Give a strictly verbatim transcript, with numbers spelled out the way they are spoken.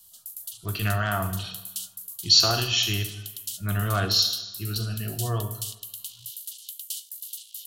Looking around, he saw his sheep and then realized he was in a new world.